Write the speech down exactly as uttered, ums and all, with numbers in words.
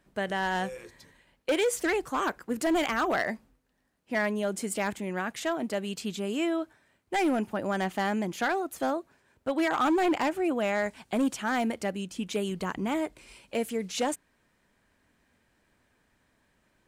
But uh, it is three o'clock. We've done an hour here on Yield Tuesday Afternoon Rock Show on W T J U, ninety-one point one F M in Charlottesville. But we are online everywhere, anytime at W T J U dot net. If you're just